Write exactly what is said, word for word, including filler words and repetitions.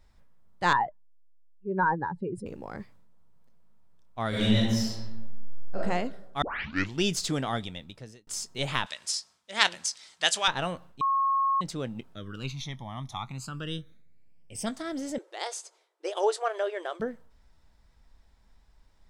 that you're not in that phase anymore? Arguments. Okay. It leads to an argument because it's it happens. It happens. That's why I don't into a, a relationship or when I'm talking to somebody. It sometimes isn't best. They always want to know your number.